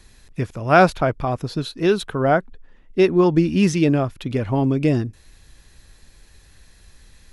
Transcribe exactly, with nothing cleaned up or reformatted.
If the last hypothesis is correct, it will be easy enough to get home again.